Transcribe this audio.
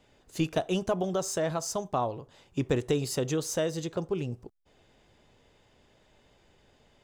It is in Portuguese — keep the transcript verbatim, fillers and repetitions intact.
Fica em Taboão da Serra, São Paulo, e pertence à Diocese de Campo Limpo.